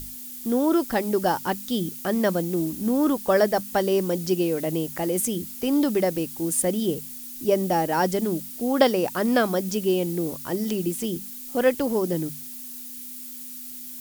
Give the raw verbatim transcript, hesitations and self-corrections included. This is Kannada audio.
ನೂರು ಖಂಡುಗ ಅಕ್ಕಿ ಅನ್ನವನ್ನು ನೂರು ಕೊಳದಪ್ಪಲೆ ಮಜ್ಜಿಗೆಯೊಡನೆ ಕಲೆಸಿ ತಿಂದು ಬಿಡಬೇಕು ಸರಿಯೇ ಎಂದ ರಾಜನು ಕೂಡಲೇ ಅನ್ನ ಮಜ್ಜಿಗೆಯನ್ನು ಅಲ್ಲಿಡಿಸಿ ಹೊರಟು ಹೋದನು.